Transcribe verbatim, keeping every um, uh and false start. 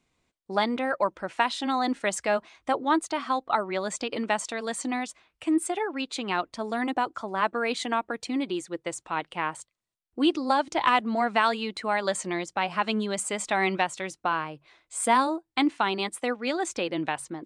lender, or professional in Frisco that wants to help our real estate investor listeners, consider reaching out to learn about collaboration opportunities with this podcast. We'd love to add more value to our listeners by having you assist our investors buy, sell, and finance their real estate investments.